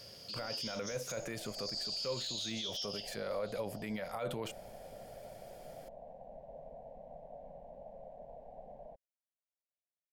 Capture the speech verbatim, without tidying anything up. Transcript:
praatje na de wedstrijd is, of dat ik ze op social zie, of dat ik ze over dingen uithoor.